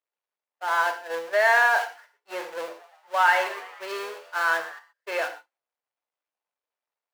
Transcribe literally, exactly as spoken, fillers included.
but there is why we are here.